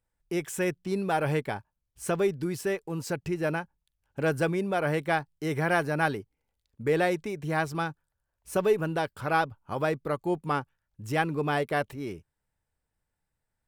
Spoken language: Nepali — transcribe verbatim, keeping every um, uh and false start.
एक सय तिनमा रहेका सबै दुई सय उन्सट्ठीजना र जमिनमा रहेका एघारजनाले बेलायती इतिहासमा सबैभन्दा खराब हवाई प्रकोपमा ज्यान गुमाएका थिए।